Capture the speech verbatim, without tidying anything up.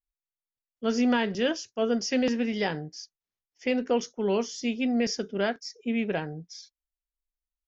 Les imatges poden ser més brillants, fent que els colors siguin més saturats i vibrants.